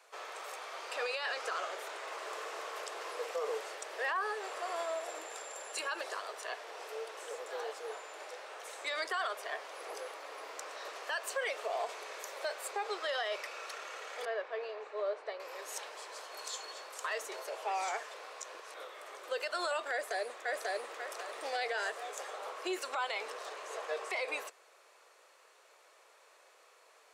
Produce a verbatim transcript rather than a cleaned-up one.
Can we get McDonald's? McDonald's? Yeah, McDonald's. Do you have McDonald's here? Yeah, McDonald's here. You have McDonald's here? Yeah. That's pretty cool. That's probably like one of the fucking coolest things I've seen so far. Look at the little person. Person. Person. Oh my god. He's running. Babe, he's